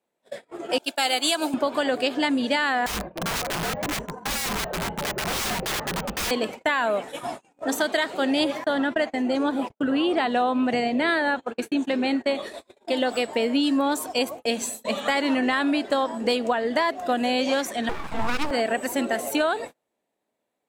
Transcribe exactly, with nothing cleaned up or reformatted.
equipararíamos un poco lo que es la mirada del Estado. Nosotras con esto no pretendemos excluir al hombre de nada, porque simplemente que lo que pedimos es, es estar en un ámbito de igualdad con ellos, en los lugares de representación